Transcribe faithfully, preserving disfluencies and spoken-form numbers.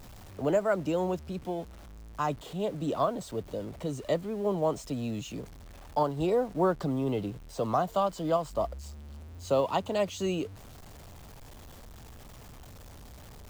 Whenever I'm dealing with people, I can't be honest with them because everyone wants to use you. On here, we're a community, so my thoughts are y'all's thoughts. So I can actually